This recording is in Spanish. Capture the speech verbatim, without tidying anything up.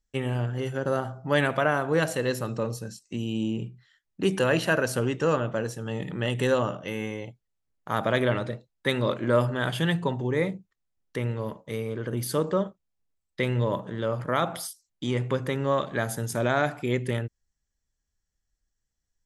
Mira, es verdad. Bueno, pará, voy a hacer eso entonces. Y listo, ahí ya resolví todo, me parece. Me, me quedó. Eh... Ah, pará que lo anoté. Tengo los medallones con puré, tengo eh, el risotto, tengo los wraps y después tengo las ensaladas que te